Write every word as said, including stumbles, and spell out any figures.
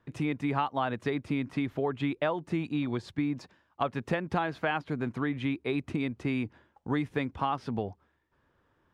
A T and T hotline. It's A T and T four G L T E with speeds up to ten times faster than three G. A T and T, rethink possible.